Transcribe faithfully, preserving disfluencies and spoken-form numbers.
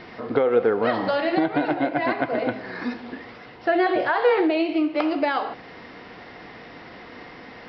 Go to their room. Yeah, go to their room, exactly. So now the other amazing thing about